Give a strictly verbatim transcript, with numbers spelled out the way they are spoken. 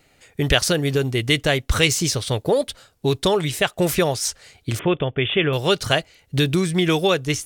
Une personne lui donne des détails précis sur son compte, autant lui faire confiance. Il faut empêcher le retrait de douze mille euros à destination